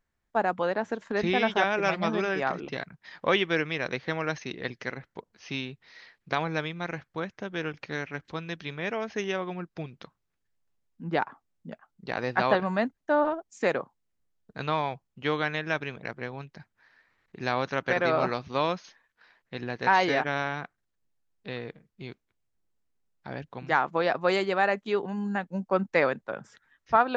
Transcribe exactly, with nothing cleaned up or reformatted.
para poder hacer frente a Sí, las ya la artimañas armadura del del diablo. cristiano. Oye, pero mira, dejémoslo así. El que respo- si damos la misma respuesta, pero el que responde primero se lleva como el punto. Ya, ya. Ya, desde Hasta el ahora. momento, cero. No, yo gané la primera pregunta. La otra perdimos Pero, los dos. En la ah, ya, tercera, eh, y- a ver cómo. ya. Voy a, voy a llevar aquí una- un conteo entonces. Sí. Pablo